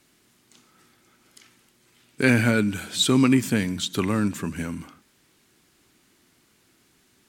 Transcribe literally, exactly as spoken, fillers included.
They had so many things to learn from him.